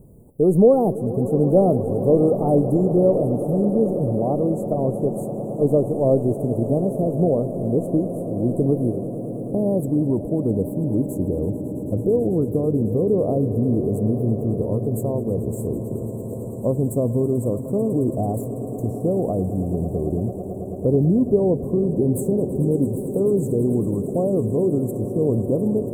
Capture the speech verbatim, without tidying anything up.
There was more action concerning guns, the voter I D bill, and changes in lottery scholarships. Ozarks at Large's Timothy Dennis has more in this week's Week in Review. As we reported a few weeks ago, a bill regarding voter I D is moving through the Arkansas legislature. Arkansas voters are currently asked to show I D when voting, but a new bill approved in Senate committee Thursday would require voters to show a government